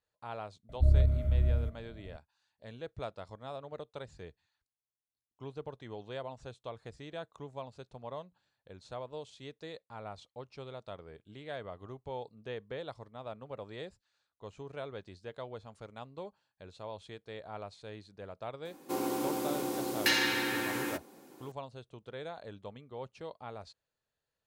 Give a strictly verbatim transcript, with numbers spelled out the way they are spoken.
a las doce y media del mediodía. En Les Plata, jornada número trece. Club Deportivo Udea Baloncesto Algeciras, Club Baloncesto Morón, el sábado siete a las ocho de la tarde. Liga EVA, Grupo D B, la jornada número diez. COSUR Real Betis, D K V San Fernando, el sábado siete a las seis de la tarde. Torta del Casal, Club Baloncesto Utrera, el domingo ocho a las